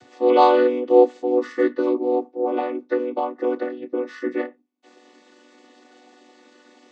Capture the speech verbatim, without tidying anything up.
弗拉恩多夫是德国勃兰登堡州的一个市镇。